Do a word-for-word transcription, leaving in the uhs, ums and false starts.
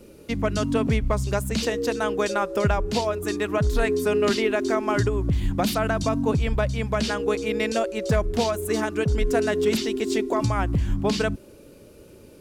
Ipa notovipa ngasi chenche nangwe na thoda ponze ndirwa tracks onorira kama loop basara bako imba imba nangwe ineno ita pause one hundred meter na joystick chikwa man bombre